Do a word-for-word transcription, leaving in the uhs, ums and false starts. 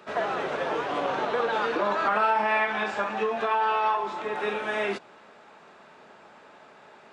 जो खड़ा है मैं समझूंगा उसके दिल में